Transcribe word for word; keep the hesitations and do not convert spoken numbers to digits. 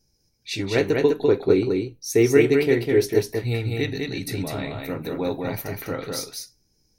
She read the book quickly, savoring the characters that came vividly to mind from the well-crafted prose.